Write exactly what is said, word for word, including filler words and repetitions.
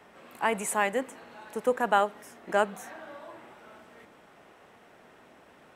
I decided to talk about God